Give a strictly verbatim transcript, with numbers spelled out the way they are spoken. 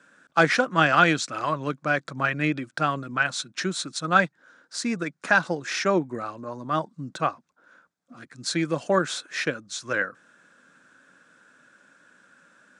I shut my eyes now and look back to my native town in Massachusetts, and I see the cattle showground on the mountain top. I can see the horse sheds there.